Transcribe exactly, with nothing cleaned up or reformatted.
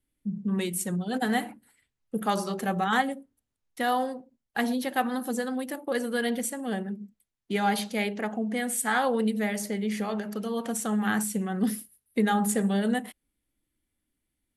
no meio de semana, né? Por causa do trabalho. Então, a gente acaba não fazendo muita coisa durante a semana. E eu acho que aí, para compensar, o universo ele joga toda a lotação máxima no final de semana.